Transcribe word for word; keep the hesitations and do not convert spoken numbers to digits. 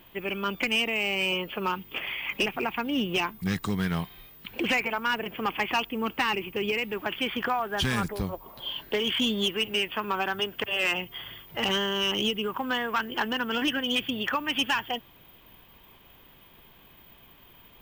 per mantenere insomma la, la famiglia. E come no. Tu sai che la madre insomma fa i salti mortali, si toglierebbe qualsiasi cosa, certo, insomma, per, per i figli, quindi insomma veramente eh, io dico, come, almeno me lo dicono i miei figli, come si fa senza